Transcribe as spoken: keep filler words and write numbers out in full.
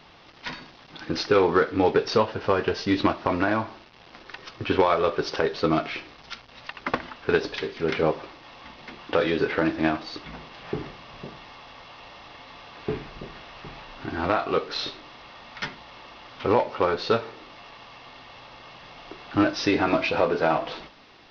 I can still rip more bits off if I just use my thumbnail, which is why I love this tape so much for this particular job. Don't use it for anything else. Now that looks a lot closer, and let's see how much the hub is out.